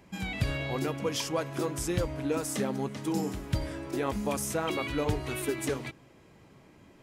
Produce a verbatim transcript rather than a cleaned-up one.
On n'a pas le choix de grandir, puis là c'est à mon tour. Puis en passant, ma blonde te fait dire